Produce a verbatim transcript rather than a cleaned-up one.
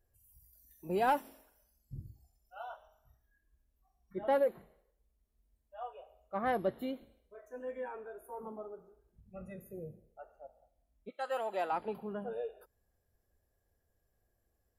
भैया कितना देख क्या हो गया? कहाँ है बच्ची? बच्चे ले गए अंदर सौ नंबर इमरजेंसी में। अच्छा अच्छा, कितना देर हो गया? लाख नहीं खुल रहा है।